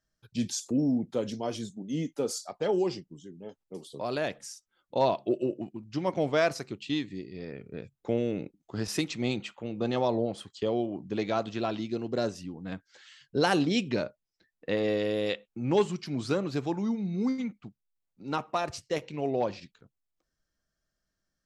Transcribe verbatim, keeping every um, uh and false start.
de disputa, de imagens bonitas, até hoje, inclusive, né, Gustavo? Ô, Alex, ó, o, o, de uma conversa que eu tive é, é, com, recentemente com o Daniel Alonso, que é o delegado de La Liga no Brasil, né? La Liga, é, nos últimos anos, evoluiu muito na parte tecnológica.